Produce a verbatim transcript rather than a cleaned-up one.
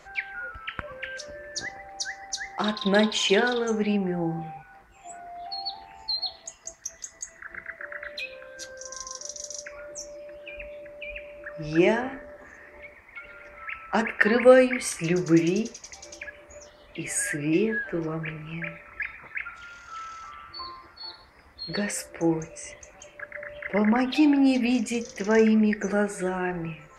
От начала времен я открываюсь любви и свету во мне. Господь, помоги мне видеть Твоими глазами